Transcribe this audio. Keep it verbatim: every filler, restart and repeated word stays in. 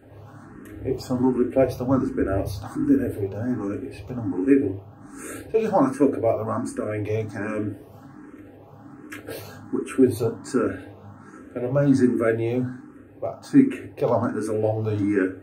It's a lovely place. The weather's been outstanding every day, like, it's been unbelievable. So I just want to talk about the Rammstein gig, um, which was at uh, an amazing venue, about two kilometres along the uh,